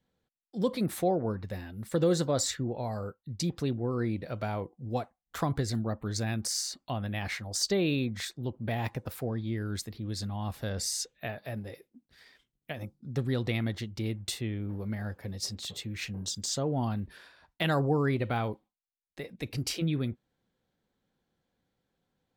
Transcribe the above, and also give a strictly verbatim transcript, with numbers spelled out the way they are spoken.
Looking forward then, for those of us who are deeply worried about what Trumpism represents on the national stage, look back at the four years that he was in office and the, I think the real damage it did to America and its institutions and so on, and are worried about the, the continuing